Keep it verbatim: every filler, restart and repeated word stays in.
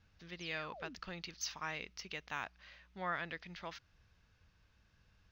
the video about the conjunctiva to get that more under control.